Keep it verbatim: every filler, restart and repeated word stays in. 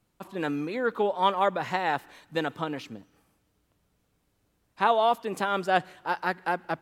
often a miracle on our behalf than a punishment. How oftentimes I, I, I, I